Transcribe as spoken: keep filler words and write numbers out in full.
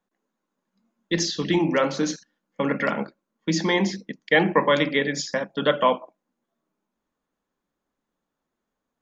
Its shooting branches from the trunk, which means it can properly get its sap to the top.